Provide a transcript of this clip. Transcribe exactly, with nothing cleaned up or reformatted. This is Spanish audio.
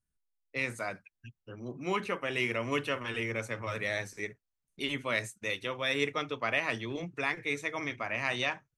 Exacto. Mu- Mucho peligro, mucho peligro se podría decir. Y pues, de hecho, puedes ir con tu pareja. Yo hubo un plan que hice con mi pareja allá